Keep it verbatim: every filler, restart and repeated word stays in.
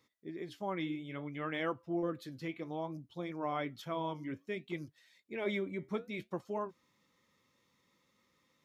it, it's funny, you know, when you're in airports and taking long plane rides home, you're thinking, you know, you, you put these perform